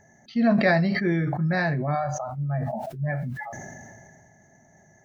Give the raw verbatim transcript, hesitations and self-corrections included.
ที่รังแกนี่คือคุณแม่หรือว่าสามีใหม่ของคุณแม่คุณครับ